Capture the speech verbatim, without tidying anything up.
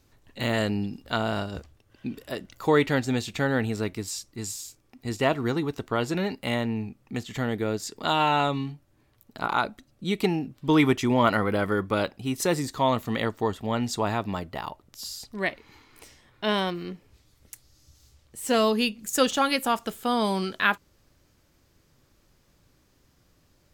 And uh, Corey turns to Mister Turner and he's like, is is his dad really with the president? And Mister Turner goes, um, uh, you can believe what you want or whatever, but he says he's calling from Air Force One, so I have my doubts. Right. Um. So he, so Sean gets off the phone after